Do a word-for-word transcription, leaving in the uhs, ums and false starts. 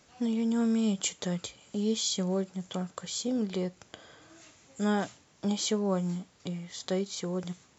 но я не умею читать есть сегодня только семь лет на не сегодня и стоит сегодня